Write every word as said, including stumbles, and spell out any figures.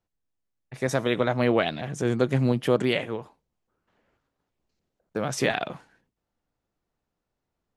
Es que esa película es muy buena. Siento que es mucho riesgo. Demasiado.